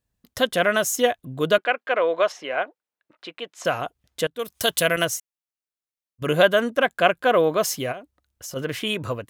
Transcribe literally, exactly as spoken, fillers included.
चतुर्थचरणस्य गुदकर्करोगस्य चिकित्सा चतुर्थचरणस्य बृहदन्त्रकर्करोगस्य सदृशी भवति।